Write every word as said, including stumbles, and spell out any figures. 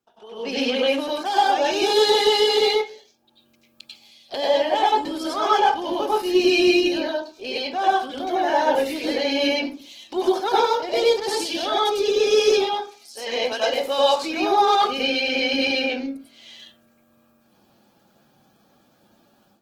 il faut travailler. Elle a douze ans, la pauvre fille, et partout on l'a refusée. Pourtant, elle était si gentille, c'est fallait fort lui manquer.